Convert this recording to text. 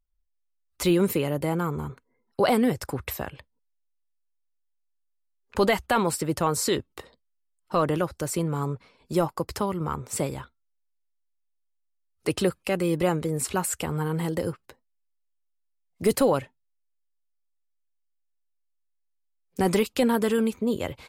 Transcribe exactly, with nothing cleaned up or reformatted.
Triumferade en annan, och ännu ett kort föll. På detta måste vi ta en sup, hörde Lotta sin man Jakob Tollman säga. Det kluckade i brännvinsflaskan när han hällde upp. Gutor! När drycken hade runnit ner